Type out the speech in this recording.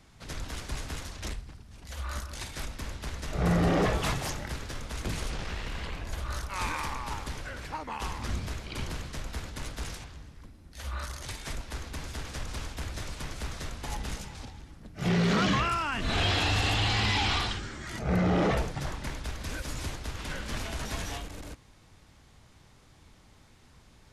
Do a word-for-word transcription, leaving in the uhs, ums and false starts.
Come on! Come on!